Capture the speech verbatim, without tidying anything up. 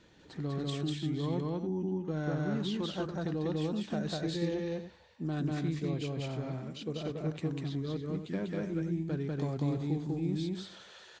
تلاوتشون زیاد بود و روی سرعت تلاوتشون تأثیر منفی داشت و سرعت رو کم زیاد میکرد و این برای قاری خوب نیست.